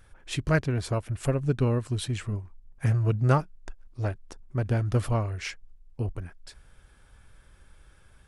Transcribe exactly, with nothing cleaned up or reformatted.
She planted herself in front of the door of Lucy's room, and would not let Madame Defarge open it.